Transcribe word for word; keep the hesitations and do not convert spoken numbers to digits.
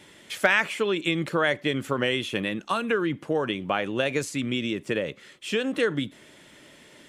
factually incorrect information and underreporting by legacy media today? Shouldn't there be